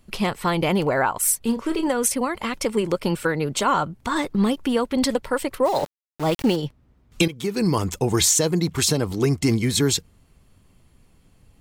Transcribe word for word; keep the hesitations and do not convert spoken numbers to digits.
can't find anywhere else, including those who aren't actively looking for a new job, but might be open to the perfect role, like me. In a given month, over seventy percent of LinkedIn users